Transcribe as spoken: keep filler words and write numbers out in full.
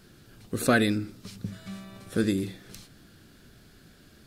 We're fighting for the